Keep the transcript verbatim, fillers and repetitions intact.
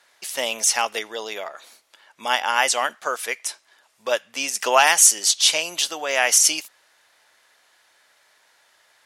things how they really are. My eyes aren't perfect, but these glasses change the way I see things.